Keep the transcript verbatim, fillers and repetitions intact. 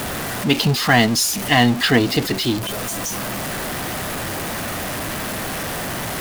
making friends, and creativity.